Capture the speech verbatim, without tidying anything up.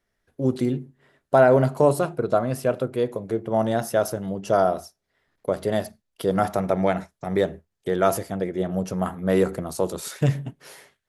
útil para algunas cosas, pero también es cierto que con criptomonedas se hacen muchas cuestiones que no están tan buenas también, que lo hace gente que tiene mucho más medios que nosotros.